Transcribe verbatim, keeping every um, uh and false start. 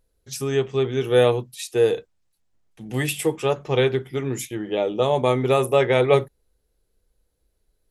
ırkçılığı yapılabilir veyahut işte bu iş çok rahat paraya dökülürmüş gibi geldi ama ben biraz daha galiba